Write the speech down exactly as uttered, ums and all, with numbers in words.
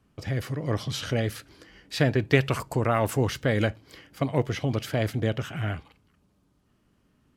wat hij voor orgel schreef zijn de dertig koraalvoorspelen van opus honderdvijfendertig a.